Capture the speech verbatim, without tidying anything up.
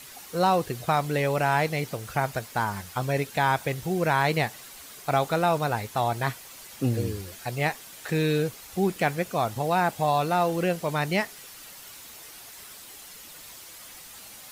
เล่าถึงความเลวร้ายในสงครามต่างๆอเมริกาเป็นผู้ร้ายเนี่ยเราก็เล่ามาหลายตอนนะเอออันเนี้ยคือพูดกันไว้ก่อนเพราะว่าพอเล่าเรื่องประมาณเนี้ย